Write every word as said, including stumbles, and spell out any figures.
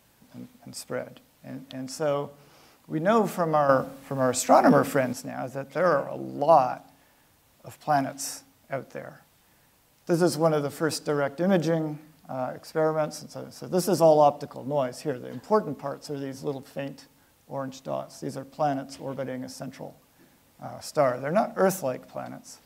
and, and spread. And, and so we know from our, from our astronomer friends now that there are a lot of planets out there. This is one of the first direct imaging uh, experiments. And so, so this is all optical noise here. The important parts are these little faint orange dots. These are planets orbiting a central uh, star. They're not Earth-like planets.